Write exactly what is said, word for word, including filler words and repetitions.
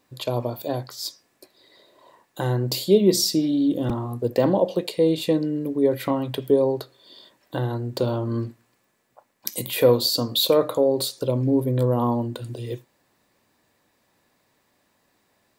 JavaFX. And here you see uh, the demo application we are trying to build, and um, it shows some circles that are moving around, and they